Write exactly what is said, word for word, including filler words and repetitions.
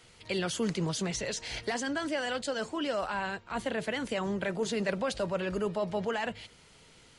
en los últimos meses. La sentencia del ocho de julio a, hace referencia a un recurso interpuesto por el Grupo Popular